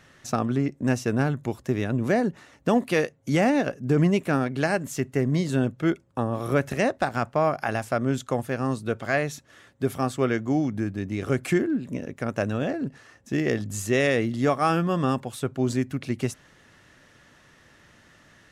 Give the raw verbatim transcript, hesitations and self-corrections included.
L'Assemblée nationale pour T V A Nouvelles. Donc, euh, hier, Dominique Anglade s'était mise un peu en retrait par rapport à la fameuse conférence de presse de François Legault de, de, des reculs quant à Noël. Tu sais, elle disait, il y aura un moment pour se poser toutes les questions.